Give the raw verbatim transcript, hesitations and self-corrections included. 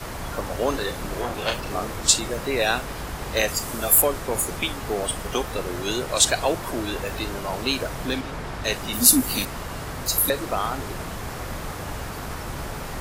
kommer rundt, og jeg kommer rundt i rigtig mange butikker, det er, at når folk går forbi vores produkter derude og skal afkode, at det er nogle magneter, nemlig at de ligesom kan tage fat i varen